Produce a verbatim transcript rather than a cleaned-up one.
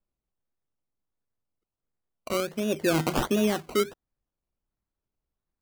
Evet, evet ya, aslında yaptık.